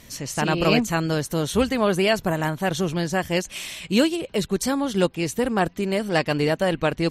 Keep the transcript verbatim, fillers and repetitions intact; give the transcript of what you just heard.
Se están sí. aprovechando estos últimos días para lanzar sus mensajes. Y hoy escuchamos lo que Esther Martínez, la candidata del Partido